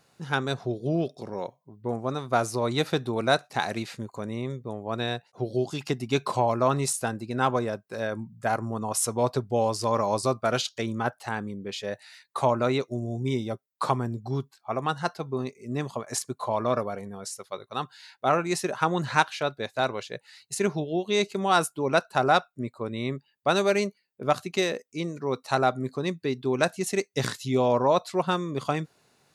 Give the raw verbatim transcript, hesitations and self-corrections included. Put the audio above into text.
همه حقوق رو به عنوان وظایف دولت تعریف میکنیم، به عنوان حقوقی که دیگه کالا نیستن، دیگه نباید در مناسبات بازار آزاد براش قیمت تعیین بشه، کالای عمومی یا کامن گود. حالا من حتی ب... نمیخوام اسم کالا رو برای اینا استفاده کنم، برای یه سری همون حق شاید بهتر باشه، یه سری حقوقیه که ما از دولت طلب میکنیم. بنابراین وقتی که این رو طلب میکنیم به دولت یه سری اختیارات رو هم میخوایم